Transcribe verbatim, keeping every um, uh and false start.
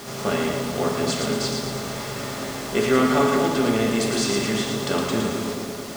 playing, or instruments. If you're uncomfortable doing any of these procedures, don't do them.